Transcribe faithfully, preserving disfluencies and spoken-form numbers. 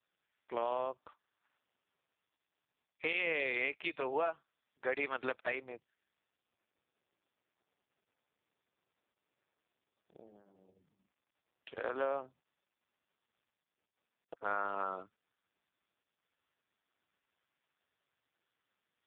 Clock ए एक ही तो हुआ, घड़ी मतलब टाइम है। चलो हाँ